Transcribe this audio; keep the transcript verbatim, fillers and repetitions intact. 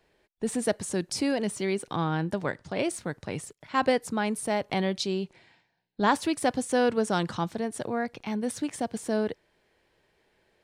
This is episode two in a series on the workplace, workplace habits, mindset, energy. Last week's episode was on confidence at work, and this week's episode